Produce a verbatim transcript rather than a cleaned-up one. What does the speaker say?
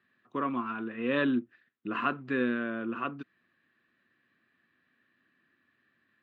كرة مع العيال لحد لحد